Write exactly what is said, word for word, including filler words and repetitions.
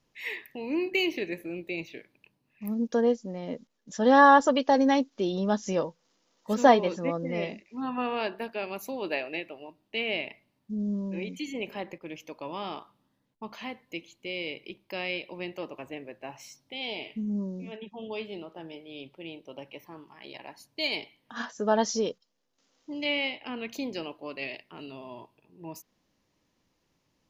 もう運転手です、運転手。本当ですね。そりゃ遊び足りないって言いますよ。ごさいですそう。で、もんね。まあまあまあ、だからまあそうだよねと思って、うん。いちじに帰ってくる日とかは、まあ、帰ってきて、一回お弁当とか全部出して、うん。今日本語維持のためにプリントだけさんまいやらして、あ、素晴らしい。で、あの近所の子で、あの、もう